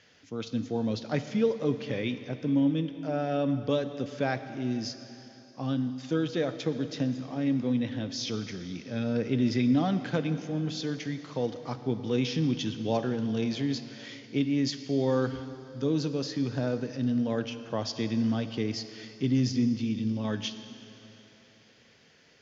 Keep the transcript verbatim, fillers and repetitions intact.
First and foremost, I feel okay at the moment, um, but the fact is, on Thursday, October tenth, I am going to have surgery. Uh, it is a non-cutting form of surgery called aquablation, which is water and lasers. It is for those of us who have an enlarged prostate, and in my case, it is indeed enlarged.